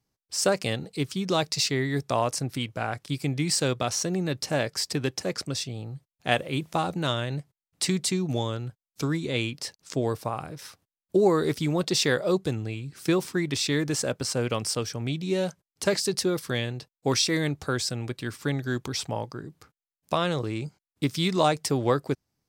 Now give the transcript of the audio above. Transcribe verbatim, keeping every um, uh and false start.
Second, if you'd like to share your thoughts and feedback, you can do so by sending a text to the text machine at eight five nine, two two one, three eight four five. Or if you want to share openly, feel free to share this episode on social media, text it to a friend, or share in person with your friend group or small group. Finally, if you'd like to work with